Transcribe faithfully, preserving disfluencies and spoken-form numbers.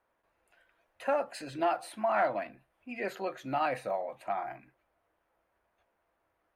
Tux is not smiling, he just looks nice all the time.